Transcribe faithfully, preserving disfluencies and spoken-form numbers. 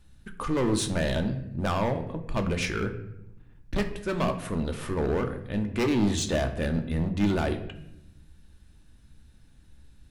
Clothesman, now a publisher, picked them up from the floor and gazed at them in delight.